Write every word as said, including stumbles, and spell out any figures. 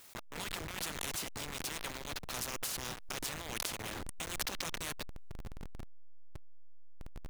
Многим людям эти дни недели могут показаться одинокими, и никто так не